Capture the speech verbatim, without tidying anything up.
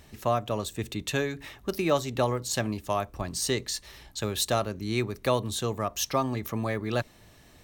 five dollars fifty-two, with the Aussie dollar at seventy-five point six. So we've started the year with gold and silver up strongly from where we left.